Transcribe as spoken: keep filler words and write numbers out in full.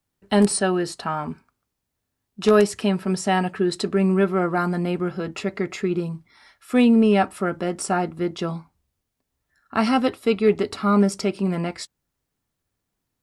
And so is Tom. Joyce came from Santa Cruz to bring River around the neighborhood trick-or-treating, freeing me up for a bedside vigil. I have it figured that Tom is taking the next